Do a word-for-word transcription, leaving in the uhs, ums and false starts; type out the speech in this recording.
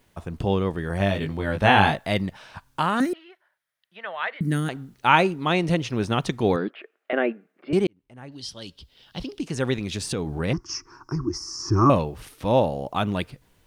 and pull it over your head and wear that. And I, you know, I did not, I, my intention was not to gorge, and I did it. And I was like, I think because everything is just so rich, I was so full on like